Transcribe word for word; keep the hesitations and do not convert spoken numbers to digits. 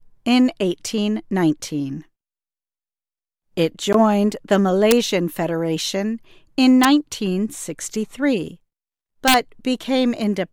in eighteen nineteen. It joined the Malaysian Federation in nineteen sixty-three, but became independent